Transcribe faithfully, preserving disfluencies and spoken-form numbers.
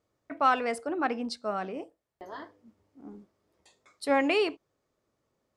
పాలు వేసుకొని మరిగించుకోవాలి. చూడండి